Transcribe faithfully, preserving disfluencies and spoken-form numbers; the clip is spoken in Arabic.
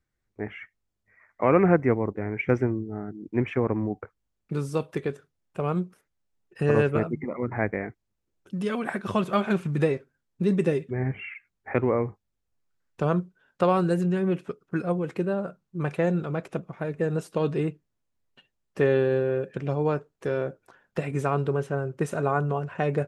ماشي. اولا هادية برضه، يعني مش لازم آه، نمشي ورا الموجة. بالظبط كده. تمام. آه خلاص، ما بقى. دي كده اول حاجة يعني. دي اول حاجه خالص، اول حاجه في البدايه. دي البدايه. ماشي، حلو قوي. تمام. طبعا لازم نعمل في في الاول كده مكان او مكتب او حاجه كده الناس تقعد ايه، ت... اللي هو ت... تحجز عنده مثلا، تسال عنه عن حاجه.